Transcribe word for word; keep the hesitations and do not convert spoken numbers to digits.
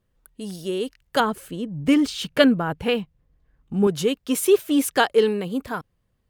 یہ کافی دل شکن بات ہے۔ مجھے کسی فیس کا علم نہیں تھا۔